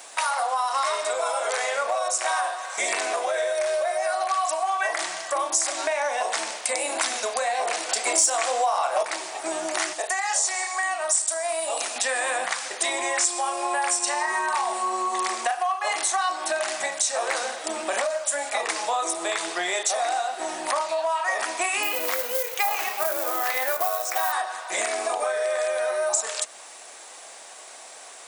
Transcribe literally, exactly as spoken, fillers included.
Samaria came to the well to get some water. And there she met a stranger that did his wonders town. That woman dropped her pitcher, but her drinking was made richer. From the water he gave her, and it was not in the well.